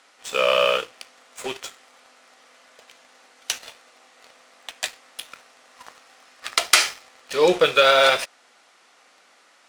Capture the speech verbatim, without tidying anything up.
uh, foot. To open the